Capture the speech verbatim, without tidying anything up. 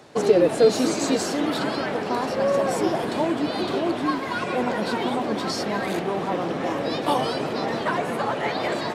Did it. So she's she's. As soon as she took the class, I said, "See, I told you, I told you." And she came up and she smacked me real hard on the back. Oh, I saw that yesterday.